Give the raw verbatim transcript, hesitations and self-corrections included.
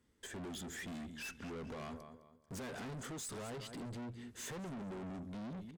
Philosophie spürbar. Sein Einfluss reicht in die Phänomenologie